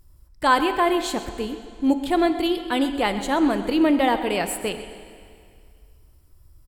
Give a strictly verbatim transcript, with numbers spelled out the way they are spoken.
कार्यकारी शक्ती मुख्यमंत्री आणि त्यांच्या मंत्रिमंडळाकडे असते.